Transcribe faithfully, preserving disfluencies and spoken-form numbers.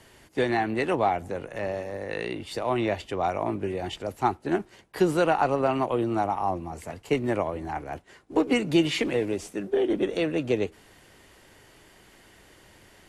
dönemleri vardır. Ee, işte on yaş civarı, on bir yaşla tanıtım. Kızları aralarına oyunlara almazlar. Kendileri oynarlar. Bu bir gelişim evresidir. Böyle bir evre gerek.